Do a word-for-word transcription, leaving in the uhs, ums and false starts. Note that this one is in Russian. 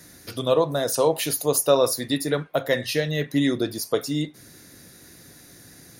Международное сообщество стало свидетелем окончания периода деспотии